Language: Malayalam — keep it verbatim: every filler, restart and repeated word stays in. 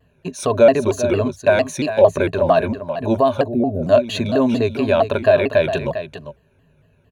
സ്വകാര്യ ബസ്സുകളും ടാക്സി ഓപ്പറേറ്റർമാരും ഗുവാഹത്തിയിൽ നിന്ന് ഷില്ലോങ്ങിലേക്ക് യാത്രക്കാരെ കയറ്റുന്നു.